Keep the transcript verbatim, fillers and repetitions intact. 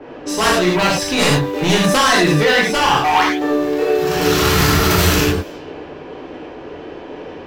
Slightly rough skin, the inside is very soft.